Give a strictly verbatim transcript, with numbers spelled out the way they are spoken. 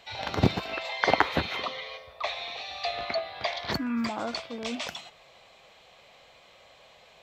Marker.